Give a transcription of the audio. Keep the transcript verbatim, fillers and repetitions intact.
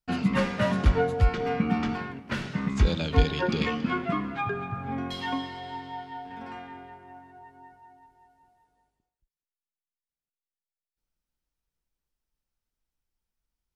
C'est la vérité.